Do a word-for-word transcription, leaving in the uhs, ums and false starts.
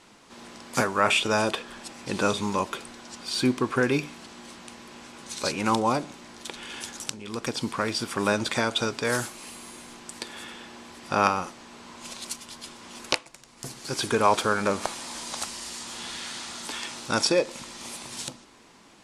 I rushed that. It doesn't look super pretty, but you know what? When you look at some prices for lens caps out there, uh, that's a good alternative. That's it.